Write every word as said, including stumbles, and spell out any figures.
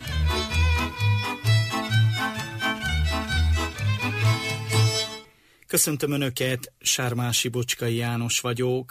Köszöntöm Önöket, Sármási Bocskai János vagyok.